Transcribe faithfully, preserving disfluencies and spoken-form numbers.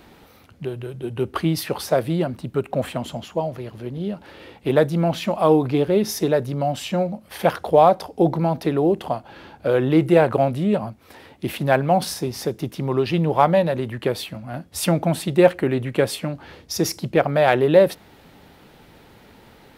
de, de, de, de prise sur sa vie, un petit peu de confiance en soi, on va y revenir. Et la dimension Aogere, c'est la dimension faire croître, augmenter l'autre, euh, l'aider à grandir. Et finalement, cette étymologie nous ramène à l'éducation. Hein. Si on considère que l'éducation, c'est ce qui permet à l'élève